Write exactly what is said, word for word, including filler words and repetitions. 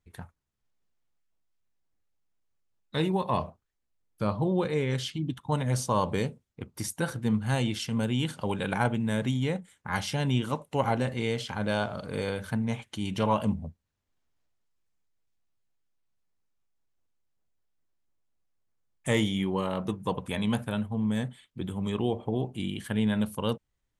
أيوة آه. فهو إيش، هي بتكون عصابة بتستخدم هاي الشماريخ أو الألعاب النارية عشان يغطوا على إيش، على آه خلينا نحكي جرائمهم. ايوه بالضبط. يعني مثلا هم بدهم يروحوا ي- خلينا نفرض